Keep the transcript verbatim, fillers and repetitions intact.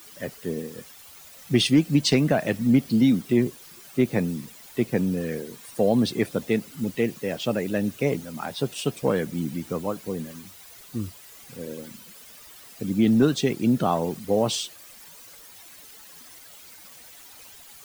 at øh, hvis vi ikke vi tænker, at mit liv, det, det kan, det kan øh, formes efter den model der, så er der et eller andet galt med mig, så, så tror jeg, vi, vi gør vold på hinanden. Mm. Øh, fordi vi er nødt til at inddrage vores